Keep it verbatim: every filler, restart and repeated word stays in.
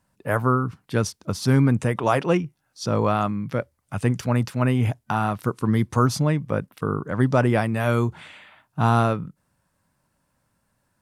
ever just assume and take lightly. So, um, but I think twenty twenty, uh, for, for me personally, but for everybody I know, uh,